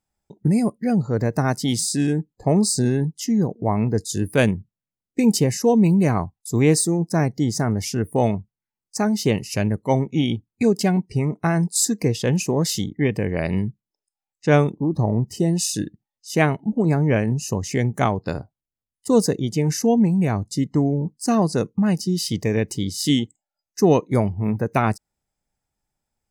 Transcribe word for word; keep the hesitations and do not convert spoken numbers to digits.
没有任何的大祭司同时具有王的职分，并且说明了主耶稣在地上的侍奉，彰显神的公义，又将平安赐给神所喜悦的人，正如同天使向牧羊人所宣告的。作者已经说明了基督照着麦基洗德的体系做永恒的大祭司。